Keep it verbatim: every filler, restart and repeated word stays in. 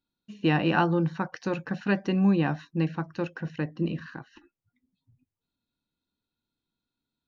weithiau ei alw'n ffactor cyffredin mwyaf neu ffactor cyffredin uchaf.